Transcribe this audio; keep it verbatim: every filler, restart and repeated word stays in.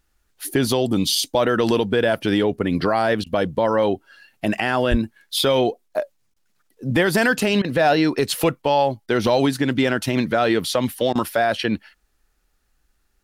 fizzled and sputtered a little bit after the opening drives by Burrow and Allen. So uh, there's entertainment value. It's football. There's always going to be entertainment value of some form or fashion.